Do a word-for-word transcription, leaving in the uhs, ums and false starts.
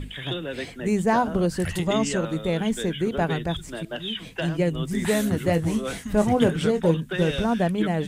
Des arbres se trouvant sur des terrains cédés par un particulier il y a une dizaine d'années feront l'objet d'un plan d'aménagement